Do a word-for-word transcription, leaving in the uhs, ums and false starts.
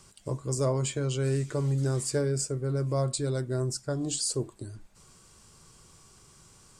Okazało się, że jej kombinacja jest o wiele bardziej elegancka niż suknia.